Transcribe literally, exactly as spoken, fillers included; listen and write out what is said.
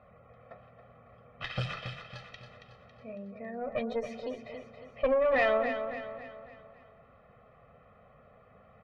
There you go, and just keep pinning around.